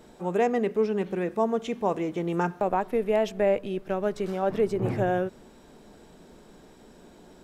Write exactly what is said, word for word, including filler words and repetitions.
Ovo vreme nepružene prve pomoći povrijeđenima. Ovakve vježbe i provođenje određenih